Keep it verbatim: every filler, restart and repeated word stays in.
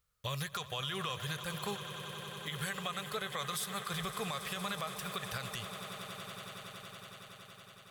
ଅନେକ ବଲିଉଡ୍ ଅଭିନେତାଙ୍କୁ ଇଭେଣ୍ଟମାନଙ୍କରେ ପ୍ରଦର୍ଶନ କରିବାକୁ ମାଫିଆମାନେ ବାଧ୍ୟ କରିଥାନ୍ତି।